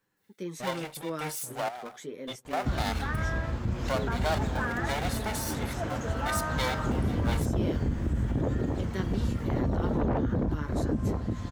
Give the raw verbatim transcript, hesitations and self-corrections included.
Otin salottua vuoksi Elstin että vihreät avomaan parsat